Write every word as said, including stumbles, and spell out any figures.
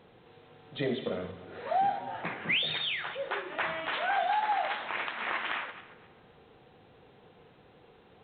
James Brown.